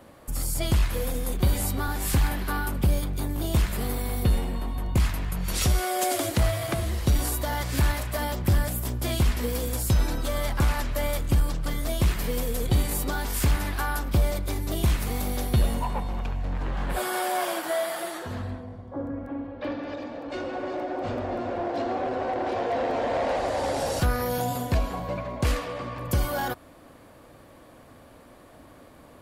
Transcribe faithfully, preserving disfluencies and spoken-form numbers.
It's my turn, I'm getting even. Baby, it's that knife that cuts the deepest. Yeah, I bet you believe it. It's my turn, I'm getting even. Baby.